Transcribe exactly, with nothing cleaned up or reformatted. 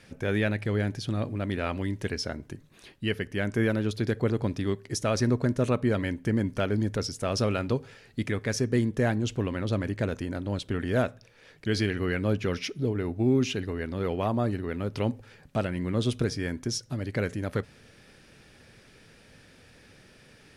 A Diana, que obviamente es una, una mirada muy interesante. Y efectivamente, Diana, yo estoy de acuerdo contigo. Estaba haciendo cuentas rápidamente mentales mientras estabas hablando y creo que hace veinte años, por lo menos, América Latina no es prioridad. Quiero decir, el gobierno de George W. Bush, el gobierno de Obama y el gobierno de Trump, para ninguno de esos presidentes, América Latina fue